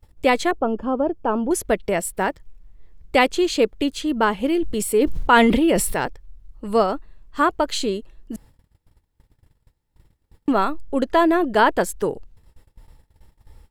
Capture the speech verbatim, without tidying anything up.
त्याच्या पंखावर तांबूस पट्टे असतात, त्याची शेपटीची बाहेरील पिसे पांढरी असतात व हा पक्षी झोपताना किंवा उडताना गात असतो.